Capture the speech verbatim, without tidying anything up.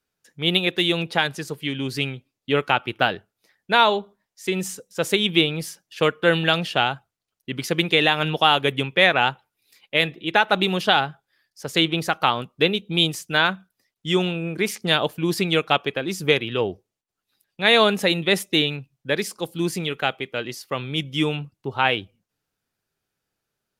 Meaning ito yung chances of you losing your capital. Now, since sa savings, short term lang siya, ibig sabihin kailangan mo kaagad yung pera and itatabi mo siya sa savings account, then it means na yung risk niya of losing your capital is very low. Ngayon, sa investing, the risk of losing your capital is from medium to high.